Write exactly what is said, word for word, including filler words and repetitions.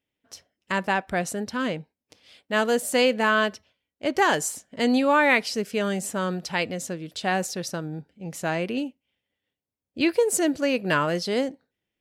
at that present time. Now, let's say that it does, and you are actually feeling some tightness of your chest or some anxiety. You can simply acknowledge it